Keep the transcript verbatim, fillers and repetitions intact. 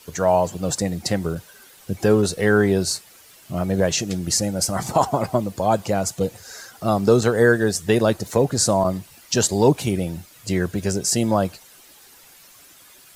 draws with no standing timber, that those areas, uh, maybe I shouldn't even be saying this on, our, on the podcast, but um, those are areas they like to focus on just locating deer, because it seemed like